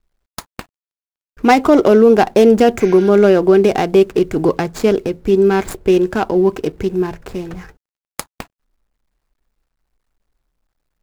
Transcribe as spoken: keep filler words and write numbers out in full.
Michael Olunga en jatugo moloyo gonde adek e tugo achiel e piny mar Spain ka owuok e piny mar Kenya.